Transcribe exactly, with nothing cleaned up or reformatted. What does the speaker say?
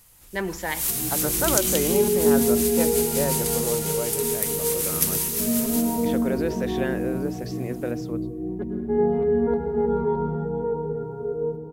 Nem muszáj. Hát a Szavatszai Népszínházban kezdtük elgyakorolni a vajdasági lakodalmat. És akkor az összes, az összes színész beleszólt